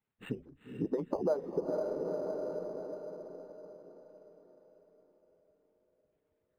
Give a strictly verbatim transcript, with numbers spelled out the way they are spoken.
Nem saudade.